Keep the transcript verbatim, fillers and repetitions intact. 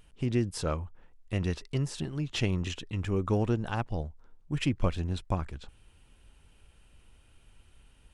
He did so, and it instantly changed into a golden apple, which he put in his pocket.